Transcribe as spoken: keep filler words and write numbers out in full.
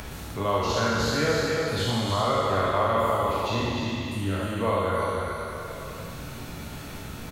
L'ausència és un mal que apaga focs i aviva guerra.